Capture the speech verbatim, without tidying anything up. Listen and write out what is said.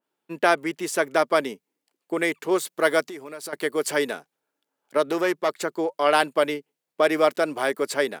घन्टा बितिसक्दा पनि कुनै ठोस प्रगति हुन सकेको छैन र दुवै पक्षको अडान पनि परिवर्तन भएको छैन।